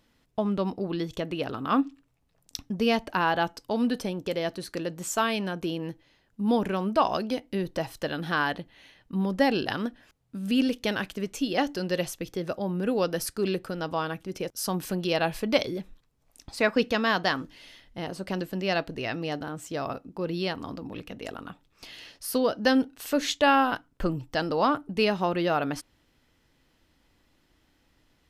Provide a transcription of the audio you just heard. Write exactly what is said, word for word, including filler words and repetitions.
om de olika delarna. Det är att om du tänker dig att du skulle designa din morgondag utefter den här modellen, vilken aktivitet under respektive område skulle kunna vara en aktivitet som fungerar för dig? Så jag skickar med den, så kan du fundera på det medan jag går igenom de olika delarna. Så den första punkten då, det har att göra med